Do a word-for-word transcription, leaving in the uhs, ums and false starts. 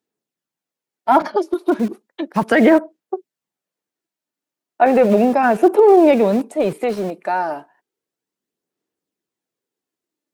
아 갑자기요? 아 근데 뭔가 소통 능력이 원체 있으시니까